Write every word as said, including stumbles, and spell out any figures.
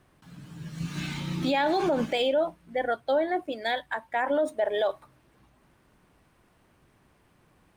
Thiago Monteiro derrotó en la final a Carlos Berlocq.